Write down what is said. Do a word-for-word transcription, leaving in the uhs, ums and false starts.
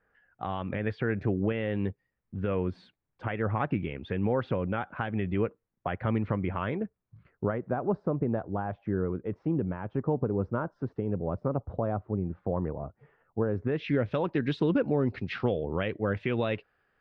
Um, and they started to win those tighter hockey games, and more so not having to do it by coming from behind, right? That was something that last year, it, was, it seemed magical, but it was not sustainable. It's not a playoff winning formula. Whereas this year, I felt like they're just a little bit more in control, right? Where I feel like